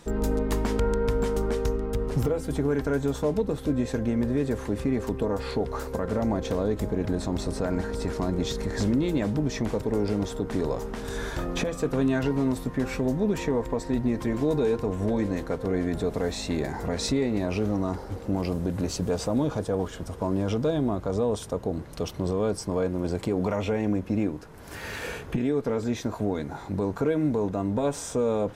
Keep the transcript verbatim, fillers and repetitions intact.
Здравствуйте, говорит Радио Свобода. В студии Сергей Медведев. В эфире «Футурошок». Программа о человеке перед лицом социальных и технологических изменений, о будущем, которое уже наступило. Часть этого неожиданно наступившего будущего в последние три года – это войны, которые ведет Россия. Россия неожиданно, может быть, для себя самой, хотя, в общем-то, вполне ожидаемо, оказалась в таком, то, что называется на военном языке, угрожаемый период. Период различных войн. Был Крым, был Донбасс,